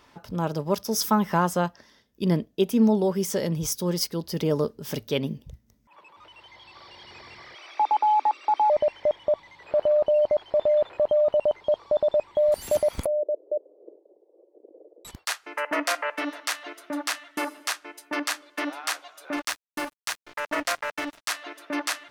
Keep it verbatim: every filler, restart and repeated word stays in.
naar de wortels van Gaza in een etymologische en historisch-culturele verkenning.